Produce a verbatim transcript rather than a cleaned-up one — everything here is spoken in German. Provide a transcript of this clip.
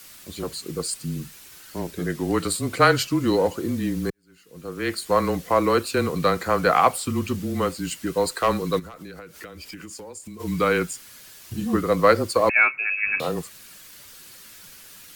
Also ich habe es über Steam okay. mir geholt. Das ist ein kleines Studio, auch Indie-mäßig unterwegs, waren nur ein paar Leutchen und dann kam der absolute Boom, als dieses Spiel rauskam und dann hatten die halt gar nicht die Ressourcen, um da jetzt equal dran weiterzuarbeiten. Ja.